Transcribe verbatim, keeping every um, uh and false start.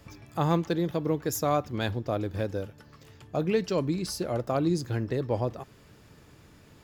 अहम तरीन ख़बरों के साथ मैं हूं तालिब हैदर। अगले चौबीस से अड़तालीस घंटे बहुत